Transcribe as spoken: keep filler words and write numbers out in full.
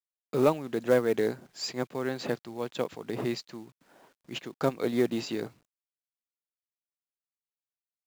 Along with the dry weather, Singaporeans have to watch out for the haze too, which could come earlier this year.